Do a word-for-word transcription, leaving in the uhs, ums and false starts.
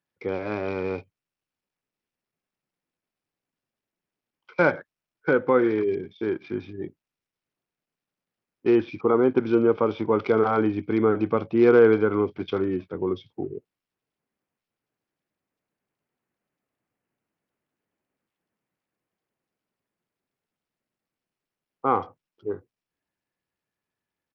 che eh, eh, poi sì, sì, sì. E sicuramente bisogna farsi qualche analisi prima di partire e vedere uno specialista, quello sicuro. Ah, sì.